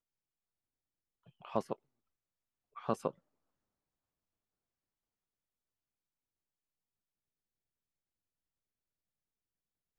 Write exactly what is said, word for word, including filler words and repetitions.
حصل. حصل.